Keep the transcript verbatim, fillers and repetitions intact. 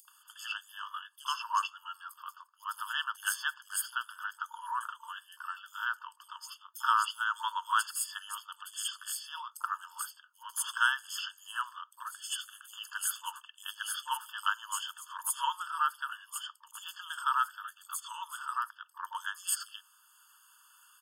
ежедневно. Тоже важный момент в, этом, в это время газеты перестают играть такую роль, какую они играли до этого, потому что каждая маломальски серьезная политическая сила, кроме власти, выпускает ежедневно практически какие-то листовки. Эти листовки, они носят информационный характер, они носят побудительный характер, агитационный характер, пропагандистский.